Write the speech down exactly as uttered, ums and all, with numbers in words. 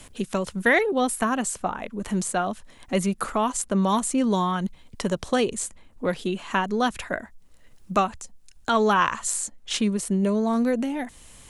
He felt very well satisfied with himself as he crossed the mossy lawn to the place where he had left her. But, alas, she was no longer there.